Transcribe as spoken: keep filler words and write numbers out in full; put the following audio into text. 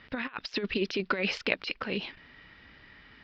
Perhaps, repeated Grace sceptically.